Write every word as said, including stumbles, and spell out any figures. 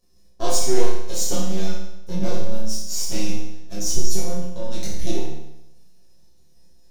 Austria, Estonia, the Netherlands, Spain, and Switzerland only competed